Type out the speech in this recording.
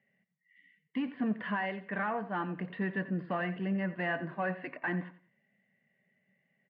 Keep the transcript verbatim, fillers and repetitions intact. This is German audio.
Die zum Teil grausam getöteten Säuglinge werden häufig einfach